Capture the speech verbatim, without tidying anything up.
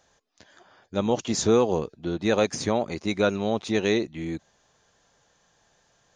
L'amortisseur de direction est également tiré du